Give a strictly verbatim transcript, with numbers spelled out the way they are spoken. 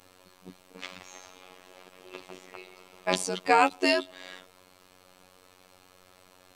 Professor Carter.